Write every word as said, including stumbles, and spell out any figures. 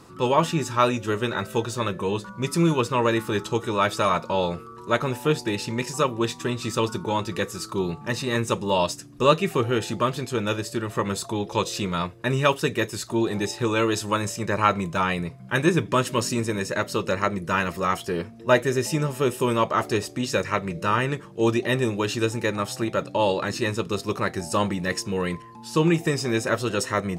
But while she is highly driven and focused on her goals, Mitsumi was not ready for the Tokyo lifestyle at all. Like on the first day, she mixes up which train she's supposed to go on to get to school, and she ends up lost. But lucky for her, she bumps into another student from her school called Shima, and he helps her get to school in this hilarious running scene that had me dying. And there's a bunch more scenes in this episode that had me dying of laughter. Like there's a scene of her throwing up after a speech that had me dying, or the ending where she doesn't get enough sleep at all and she ends up just looking like a zombie next morning. So many things in this episode just had me